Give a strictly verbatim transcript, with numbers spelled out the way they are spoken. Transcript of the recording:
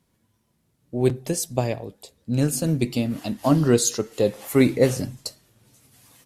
With this buyout, Nilsson became an unrestricted free agent.